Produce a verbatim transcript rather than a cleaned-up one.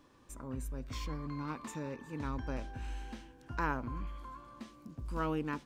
I always like sure not to, you know, but um, growing up